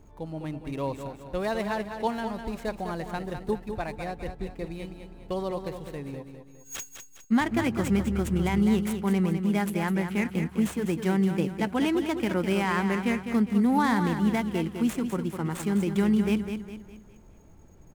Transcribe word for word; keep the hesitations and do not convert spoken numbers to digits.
como mentirosa. Te voy a dejar con la noticia con Alessandra Stucchi para que ella te explique bien todo lo que sucedió. Marca de cosméticos Milani expone mentiras de Amber Heard en juicio de Johnny Depp. La polémica que rodea a Amber Heard continúa a medida que el juicio por difamación de Johnny Depp